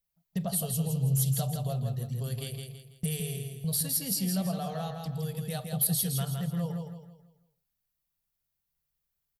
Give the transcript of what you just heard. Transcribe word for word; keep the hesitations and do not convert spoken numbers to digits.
¿Te pasó eso con música puntualmente? Tipo de que te, no sé si decir la palabra, tipo de que te obsesionaste, pero